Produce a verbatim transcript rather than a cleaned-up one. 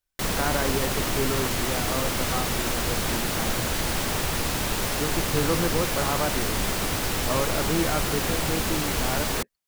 Car आई है तो खेलो India और तमाम जो कि खेलों में बहुत बढ़ावा दे रही है। और अभी आप देखेंगे कि भारत